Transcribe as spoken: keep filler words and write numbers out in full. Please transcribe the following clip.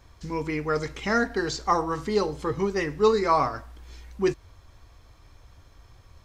movie where the characters are revealed for who they really are, with